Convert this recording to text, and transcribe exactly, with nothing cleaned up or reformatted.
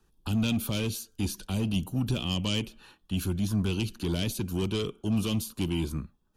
Andernfalls ist all die gute Arbeit, die für diesen Bericht geleistet wurde, umsonst gewesen.